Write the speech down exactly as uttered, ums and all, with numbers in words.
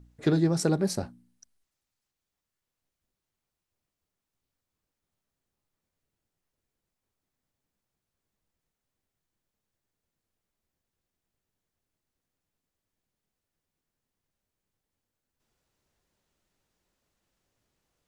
¿Qué lo llevas a la mesa?